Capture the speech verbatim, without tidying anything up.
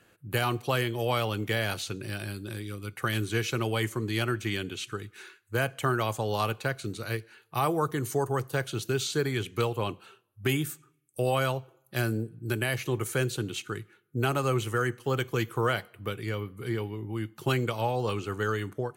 downplaying oil and gas and, and, and you know, the transition away from the energy industry. That turned off a lot of Texans. I, I work in Fort Worth, Texas. This city is built on beef, oil, and the national defense industry. None of those are very politically correct, but you know, you know, we cling to all those are very important.